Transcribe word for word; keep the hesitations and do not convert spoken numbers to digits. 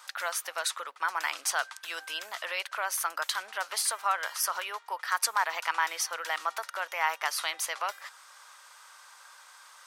Cross दिवसको रूपमा मनाइन्छ। यो दिन रेड क्रस संगठन र विश्वभर सहयोगको खाँचोमा रहेका मानिसहरूलाई मद्दत गर्दै आएका स्वयंसेवक